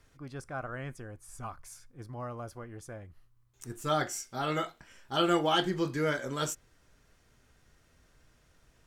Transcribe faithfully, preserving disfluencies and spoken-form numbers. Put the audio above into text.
We just got our answer. It sucks, is more or less what you're saying. It sucks. I don't know. I don't know why people do it unless